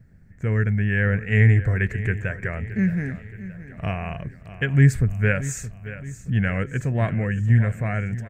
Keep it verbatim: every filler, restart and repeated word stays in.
throw it in the air, and anybody could get that gun. Mm-hmm. Uh, at least with this, you know, it's a lot more unified, and